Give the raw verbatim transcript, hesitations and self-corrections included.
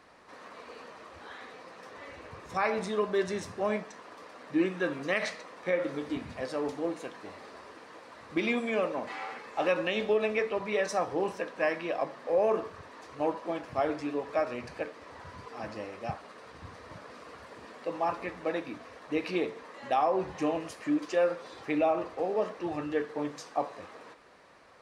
fifty basis point during the next Fed meeting, ऐसा वो बोल सकते हैं। Believe me or not, अगर नहीं बोलेंगे तो भी ऐसा हो सकता है कि अब और zero point five zero का रेट कट आ जाएगा तो मार्केट बढ़ेगी। देखिए डाउ जोन्स फ्यूचर फिलहाल over two hundred points up है।